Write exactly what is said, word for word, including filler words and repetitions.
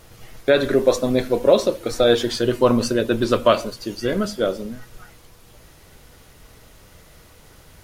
Пять групп основных вопросов, касающихся реформы Совета Безопасности, взаимосвязаны.